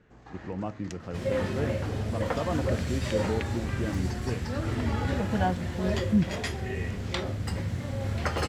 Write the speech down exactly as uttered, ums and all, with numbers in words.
דיפלומטים וכיוצא בזה, במצב הנוכחי שבו טורקיה נמצאת.